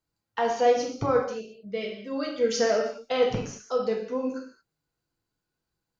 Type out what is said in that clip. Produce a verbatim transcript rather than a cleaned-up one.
aside supporting the do-it-yourself ethics of the punk